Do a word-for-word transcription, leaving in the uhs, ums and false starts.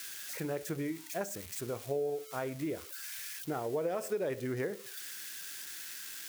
connect to the essay, to the whole idea. Now, what else did I do here?